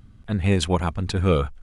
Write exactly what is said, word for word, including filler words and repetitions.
And here's what happened to her.